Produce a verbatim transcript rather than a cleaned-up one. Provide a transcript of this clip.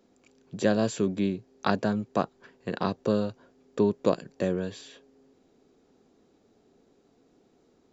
Jalan Sungei Adam Park and Upper Toh Tuck Terrace